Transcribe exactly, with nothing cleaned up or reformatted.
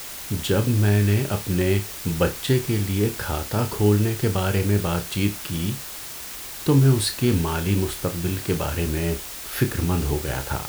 جب میں نے اپنے بچے کے لیے کھاتہ کھولنے کے بارے میں بات چیت کی تو میں اس کے مالی مستقبل کے بارے میں فکر مند ہو گیا تھا۔